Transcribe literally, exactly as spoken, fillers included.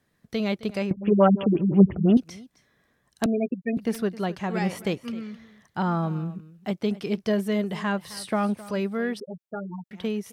thing I think I really want to eat with meat. I mean, I could drink this with like having right. a steak. Mm-hmm. Um, I think it doesn't have strong flavors or strong aftertaste